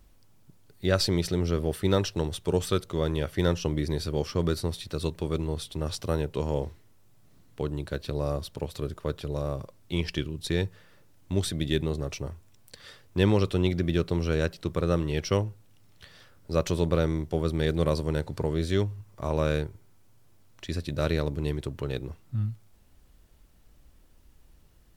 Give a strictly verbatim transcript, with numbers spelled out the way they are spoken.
Ja si myslím, že vo finančnom sprostredkovaní a finančnom biznise vo všeobecnosti tá zodpovednosť na strane toho podnikateľa, sprostredkovateľa, inštitúcie musí byť jednoznačná. Nemôže to nikdy byť o tom, že ja ti tu predám niečo, za čo zoberiem povedzme jednorazovo nejakú províziu, ale či sa ti darí alebo nie, mi to úplne jedno. Hmm.